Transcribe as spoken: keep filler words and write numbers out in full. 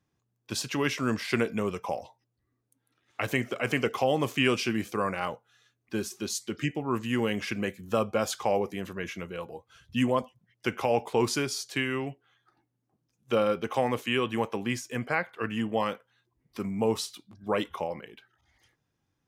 the Situation Room shouldn't know the call. I think th- I think the call on the field should be thrown out. This this the people reviewing should make the best call with the information available. Do you want the call closest to the the call on the field? Do you want the least impact, or do you want the most right call made?